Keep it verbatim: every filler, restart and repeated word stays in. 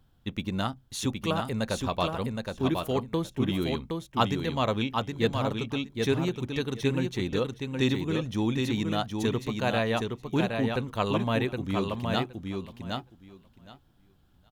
ിപ്പിക്കുന്ന ശുക്ല എന്ന കഥാപാത്രം ഒരു ഫോട്ടോ സ്റ്റുഡിയോയും അതിന്റെ മറവിൽ യഥാർത്ഥത്തിൽ ചെറിയ കുറ്റകൃത്യങ്ങൾ ചെയ്ത് തെരുവുകളിൽ ജോലി ചെയ്യുന്ന ചെറുപ്പക്കാരായ ഒരു കൂട്ടം കള്ളന്മാരെ ഉപയോഗിക്കുന്ന